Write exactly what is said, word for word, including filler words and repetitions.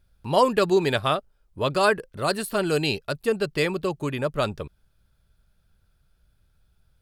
Mount Abu మినహా, వగాడ్ రాజస్థాన్లోని అత్యంత తేమతో కూడిన ప్రాంతం.